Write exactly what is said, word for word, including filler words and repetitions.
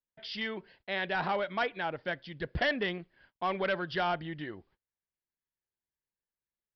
you and uh, how it might not affect you depending on whatever job you do.